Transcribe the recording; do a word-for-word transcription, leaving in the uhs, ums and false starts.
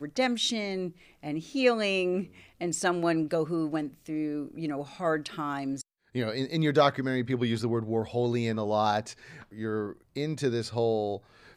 redemption and healing, and someone go who went through, you know, hard times. You know, in, in your documentary, people use the word Warholian a lot. You're into this whole